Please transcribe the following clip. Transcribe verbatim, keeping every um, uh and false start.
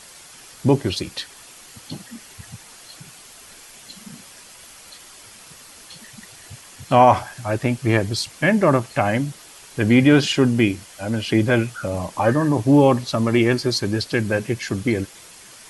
Book your seat. Oh, I think we have spent a lot of time. The videos should be, I mean, Sridhar, uh, I don't know who or somebody else has suggested that it should be a